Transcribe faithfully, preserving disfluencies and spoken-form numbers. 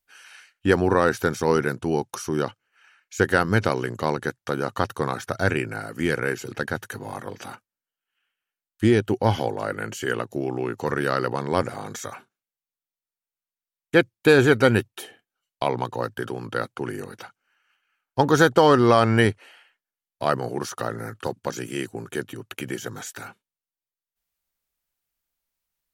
ja muraisten soiden tuoksuja sekä metallin kalketta ja katkonaista ärinää viereiseltä Kätkävaaralta. Pietu Aholainen siellä kuului korjailevan ladaansa. Kettee sieltä nyt, Alma koetti tuntea tulijoita. Onko se toillaan, niin... Aimo Hurskainen toppasi hiikun ketjut kitisemästä.